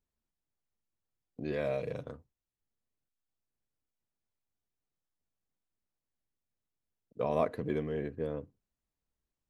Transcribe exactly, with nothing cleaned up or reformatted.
Yeah, yeah. Oh, that could be the move. Yeah.